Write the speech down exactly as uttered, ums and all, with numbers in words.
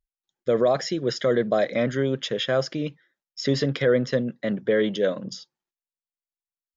The Roxy was started by Andrew Cheshowski, Susan Carrington and Barry Jones.